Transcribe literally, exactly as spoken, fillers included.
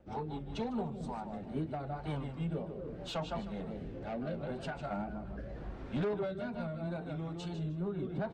ကိုကြီးကျိုးလုံးစွာနဲ့ဒေတာတင်ပြီးတော့ရှောက်ရှောက်နေတယ်ဒါလည်းပဲချက်ခါဒီလိုပဲချက်ခါပြီးတော့ဒီလိုအခြေအနေမျိုးတွေ